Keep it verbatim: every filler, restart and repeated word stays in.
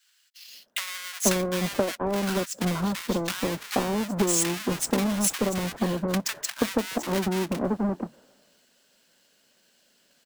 Um, so I ended up in the hospital for five days, and staying in the hospital my time, hooked up to I Vs and everything like that.